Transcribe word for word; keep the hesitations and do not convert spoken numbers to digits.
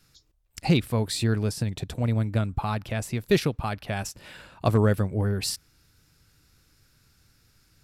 Hey folks, you're listening to twenty-one Gun Podcast, the official podcast of Irreverent Warriors.